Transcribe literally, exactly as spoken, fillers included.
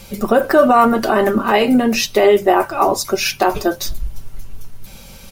Die Brücke war mit einem eigenen Stellwerk ausgestattet.